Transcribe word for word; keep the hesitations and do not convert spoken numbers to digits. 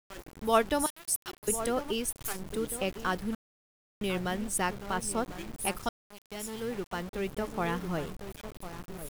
বৰ্তমানৰ স্থাপত্য এই স্থানটোত এক আধুনিক নিৰ্মাণ যাক পাছত এখন উদ্যানলৈ ৰূপান্তৰিত কৰা হয়।